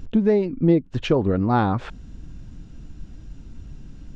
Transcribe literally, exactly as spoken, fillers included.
Do they make the children laugh?